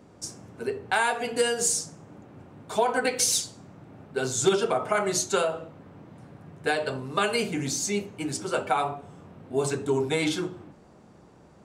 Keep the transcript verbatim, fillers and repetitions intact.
The evidence contradicts the assertion by Prime Minister that the money he received in his personal account was a donation